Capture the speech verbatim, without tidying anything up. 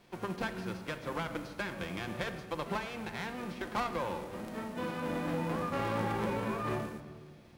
From Texas gets a rapid stamping and heads for the plane and Chicago.